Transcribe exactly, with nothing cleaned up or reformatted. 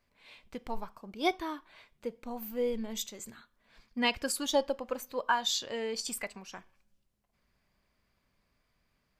Typowa kobieta, typowy mężczyzna. No jak to słyszę, to po prostu aż yy, ściskać muszę.